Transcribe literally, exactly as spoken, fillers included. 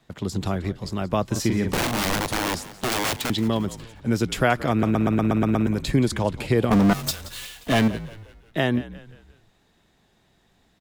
have to listen to Tired People, and I bought the C D and life-changing moments. And there's a track on, and the tune is called "Kid on the Mountain," and and.